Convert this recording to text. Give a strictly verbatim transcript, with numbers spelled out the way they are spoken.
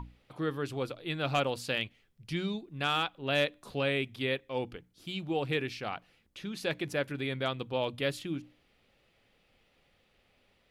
Rivers was in the huddle saying, do not let Clay get open. He will hit a shot. Two seconds after they inbound the ball, guess who